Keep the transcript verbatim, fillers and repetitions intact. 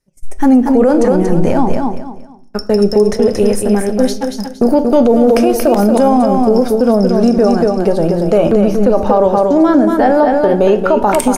하는 그런 장면인데요. 갑자기 보틀 에이에스엠알을 또 시작합니다. 이것도 너무 케이스가 완전 고급스러운 유리병에 담겨져 있는데 미스트가 바로, 바로 수많은 셀럽들, 메이크업 아티스트